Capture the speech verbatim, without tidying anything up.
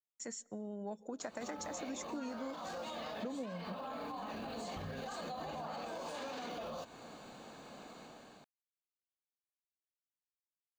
o Orkut até já tinha sido excluído do mundo.